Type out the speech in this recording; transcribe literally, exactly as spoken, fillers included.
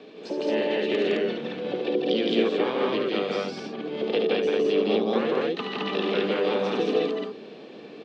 Can you use your phone because it basically won't break?